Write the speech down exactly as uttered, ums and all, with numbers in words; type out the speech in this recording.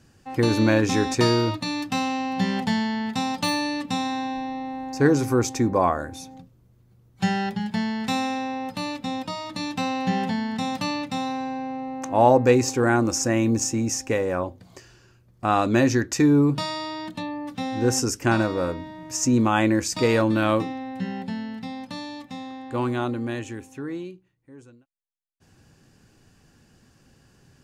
Here's measure two. So here's the first two bars. All based around the same C scale. Uh, measure two, this is kind of a C minor scale note. Going on to measure three, here's a